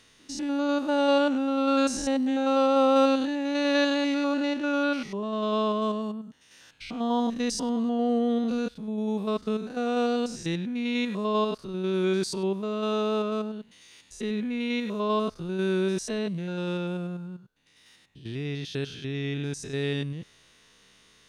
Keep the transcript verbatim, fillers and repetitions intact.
Sur le Seigneur et rayonnez de joie. Chantez son nom de tout votre cœur, c'est lui votre Sauveur, c'est lui votre Seigneur. J'ai cherché le Seigneur.